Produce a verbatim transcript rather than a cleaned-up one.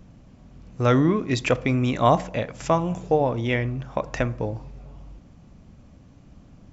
Larue IS dropping Me off At Fang Huo Yuan Temple